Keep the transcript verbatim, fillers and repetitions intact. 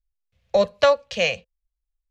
어떻게